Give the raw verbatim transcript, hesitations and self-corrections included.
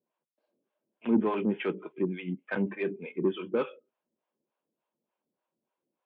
Мы должны четко предвидеть конкретный результат